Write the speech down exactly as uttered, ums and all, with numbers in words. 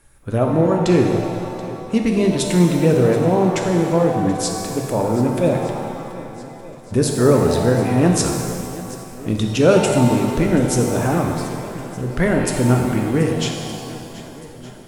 Without more ado, he began to string together a long train of arguments to the following effect. This girl is very handsome, and to judge from the appearance of the house, her parents cannot be rich.